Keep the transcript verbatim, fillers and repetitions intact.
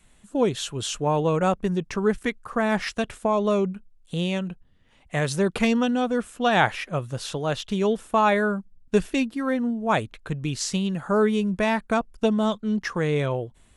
voice was swallowed up in the terrific crash that followed, and, as there came another flash of the celestial fire, the figure in white could be seen hurrying back up the mountain trail.